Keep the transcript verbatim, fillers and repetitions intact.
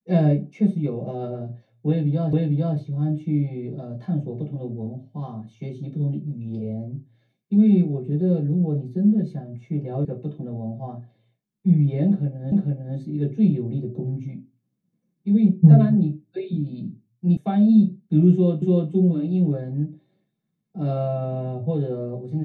呃，确实有，呃，我也比较我也比较喜欢去呃探索不同的文化，学习不同的语言，因为我觉得如果你真的想去了解不同的文化，语言可能可能是一个最有力的工具。因为当然嗯，你可以你翻译，比如说做中文、英文，呃，或者我现